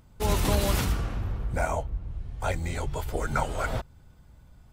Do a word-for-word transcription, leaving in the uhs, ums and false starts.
Now, I kneel before no one.